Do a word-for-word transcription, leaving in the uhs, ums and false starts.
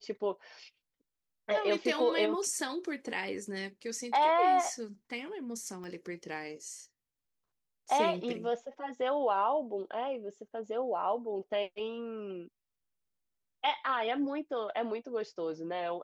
Tipo, Não, eu e tem fico. uma Eu... emoção por trás, né? Porque eu sinto que é É, isso. Tem uma emoção ali por trás. é, e Sempre. você fazer o álbum, é, e você fazer o álbum tem. É, ah, é muito, é muito gostoso, né? É um